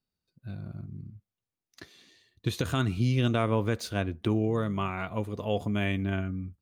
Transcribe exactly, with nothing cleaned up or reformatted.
Um, dus er gaan hier en daar wel wedstrijden door, maar over het algemeen um,